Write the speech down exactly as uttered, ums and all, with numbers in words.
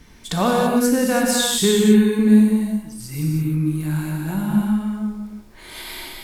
Stolze das schöne Simjalam.